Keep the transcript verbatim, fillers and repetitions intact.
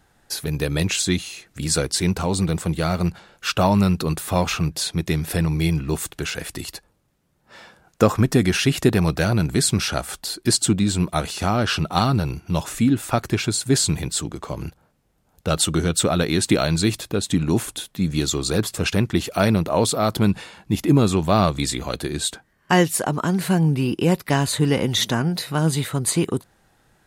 wenn der Mensch sich, wie seit Zehntausenden von Jahren, staunend und forschend mit dem Phänomen Luft beschäftigt. Doch mit der Geschichte der modernen Wissenschaft ist zu diesem archaischen Ahnen noch viel faktisches Wissen hinzugekommen. Dazu gehört zuallererst die Einsicht, dass die Luft, die wir so selbstverständlich ein- und ausatmen, nicht immer so war, wie sie heute ist. Als am Anfang die Erdgashülle entstand, war sie von C O